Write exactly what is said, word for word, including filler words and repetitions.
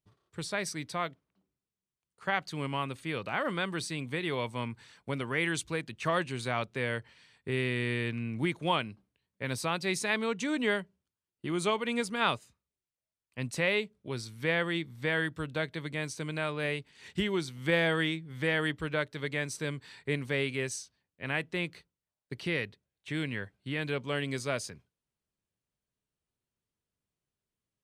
precisely talk crap to him on the field. I remember seeing video of him when the Raiders played the Chargers out there in week one. And Asante Samuel Junior, he was opening his mouth. And Tay was very, very productive against him in L A. He was very, very productive against him in Vegas. And I think the kid, Junior, he ended up learning his lesson.